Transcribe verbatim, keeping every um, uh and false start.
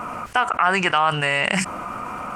딱 아는 게 나왔네.